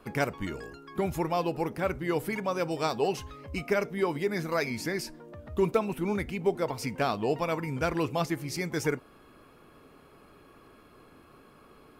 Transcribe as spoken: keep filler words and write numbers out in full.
Carpio, conformado por Carpio Firma de Abogados y Carpio Bienes Raíces, contamos con un equipo capacitado para brindar los más eficientes servicios.